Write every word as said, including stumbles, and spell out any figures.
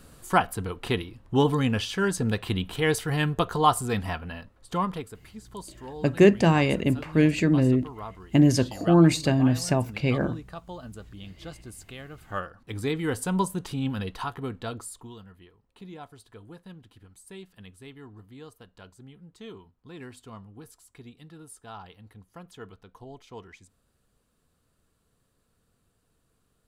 frets about Kitty. Wolverine assures him that Kitty cares for him, but Colossus ain't having it. Storm takes a peaceful stroll. A good diet improves your mood and is a cornerstone of self-care. The couple ends up being just as scared of her. Xavier assembles the team and they talk about Doug's school interview. Kitty offers to go with him to keep him safe, and Xavier reveals that Doug's a mutant too. Later, Storm whisks Kitty into the sky and confronts her about the cold shoulder she's